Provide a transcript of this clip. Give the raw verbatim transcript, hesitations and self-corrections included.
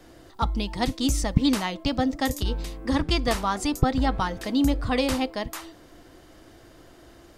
अपने घर की सभी लाइटें बंद करके घर के दरवाजे पर या बालकनी में खड़े रहकर